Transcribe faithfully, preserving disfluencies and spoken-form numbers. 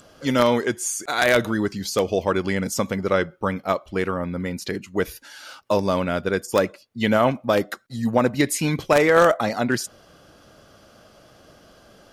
You know, it's, I agree with you so wholeheartedly. And it's something that I bring up later on the main stage with Alona, that it's like, you know, like, you want to be a team player. I understand.